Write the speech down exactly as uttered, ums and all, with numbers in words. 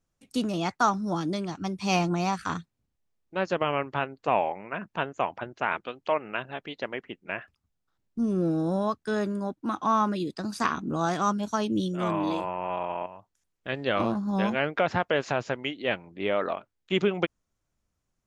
กินอย่างเงี้ยต่อหัวหนึ่งอ่ะมันแพงไหมอะคะน่าจะประมาณพันสองนะพันสองพันสามต้นๆนะถ้าพี่จะไม่ผิดนะโหเกินงบมาอ้อมมาอยู่ตั้งสามร้อยอ้อมไม่ค่อยมีอ๋อเงินเลยงั้นเดี๋ยวโอ้โหอย่างนั้นก็ถ้าเป็นซาซิมิอย่างเดียวเหรอพี่เพิ่งไป